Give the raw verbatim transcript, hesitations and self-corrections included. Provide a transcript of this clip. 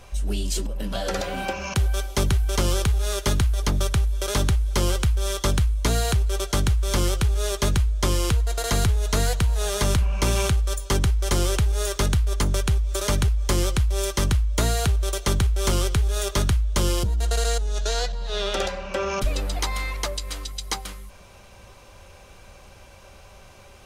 Sweet super love.